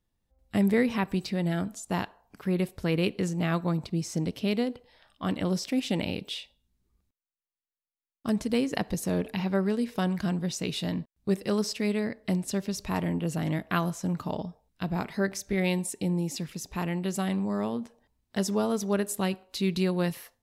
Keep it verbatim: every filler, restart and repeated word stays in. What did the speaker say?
I'm very happy to announce that Creative Playdate is now going to be syndicated on Illustration Age. On today's episode, I have a really fun conversation with illustrator and surface pattern designer Allison Cole about her experience in the surface pattern design world, as well as what it's like to deal with